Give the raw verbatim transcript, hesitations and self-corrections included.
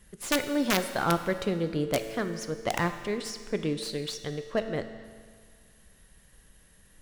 It certainly has the opportunity that comes with the actors, producers, and equipment.